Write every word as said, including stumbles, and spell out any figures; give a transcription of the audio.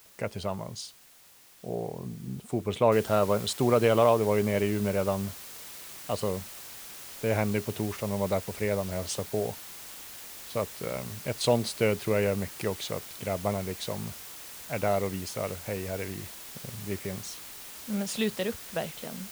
tillsammans. Och fotbollslaget här var stora delar av det var ju nere i Umeå redan. Alltså det hände ju på torsdagen och var där på fredagen och hälsade på. Så att ett sånt stöd tror jag gör mycket också, att grabbarna liksom är där och visar hej, här är vi, vi finns. Men sluter upp verkligen